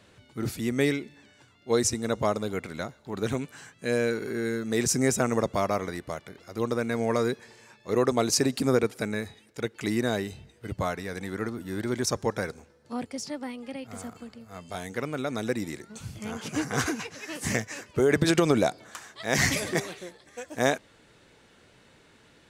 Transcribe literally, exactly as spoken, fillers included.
ഒരു female voice ഇങ്ങനെ പാടുന്നത് കേട്ടിട്ടില്ല. കൂടുതലും മെയിൽ സിംഗേഴ്സാണ് ഇവിടെ പാടാറുള്ളത് ഈ പാട്ട്. അതുകൊണ്ട് തന്നെ മോളത് അവരോട് മത്സരിക്കുന്ന തരത്തിൽ തന്നെ ഇത്ര ക്ലീനായി ഇവർ പാടി. അതിന് ഇവരോട് ഇവർ വലിയ സപ്പോർട്ടായിരുന്നു. ഓർക്കസ്ട്ര ഭയങ്കരമായിട്ട് സപ്പോർട്ട് ചെയ്യും. ഭയങ്കരം എന്നല്ല, നല്ല രീതിയിൽ പേടിപ്പിച്ചിട്ടൊന്നുമില്ല.